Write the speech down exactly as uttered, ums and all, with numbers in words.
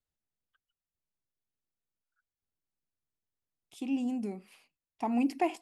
Que lindo. Tá muito pertinho.